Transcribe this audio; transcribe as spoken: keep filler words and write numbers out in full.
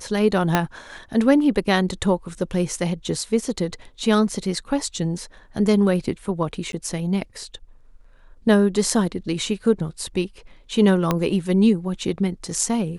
threats laid on her, and when he began to talk of the place they had just visited, she answered his questions, and then waited for what he should say next. No, decidedly she could not speak. She no longer even knew what she had meant to say.